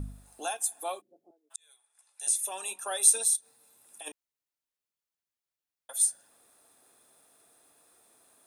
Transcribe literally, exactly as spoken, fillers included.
Let's vote to undo this phony crisis and